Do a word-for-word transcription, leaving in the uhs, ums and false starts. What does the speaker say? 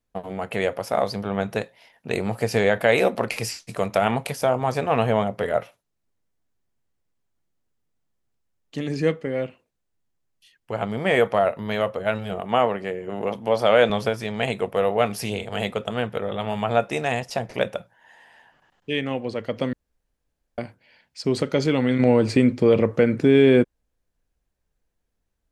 más que había pasado, simplemente le dimos que se había caído porque si contábamos qué estábamos haciendo nos iban a pegar. ¿Quién les iba a pegar? Pues a mí me iba a, pa- me iba a pegar mi mamá porque vos, vos sabés, no sé si en México, pero bueno, sí, en México también, pero las mamás latinas es chancleta. Sí, no, pues acá también se usa casi lo mismo el cinto. De repente